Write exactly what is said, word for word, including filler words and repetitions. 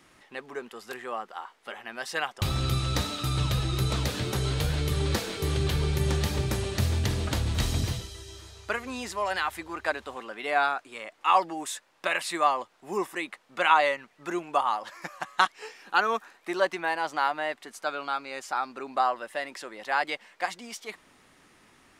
Nebudem to zdržovat a vrhneme se na to. První zvolená figurka do tohohle videa je Albus Percival Wulfric Brian Brumbál. Ano, tyhle ty jména známe, představil nám je sám Brumbál ve Fénixově řádě. Každý z těch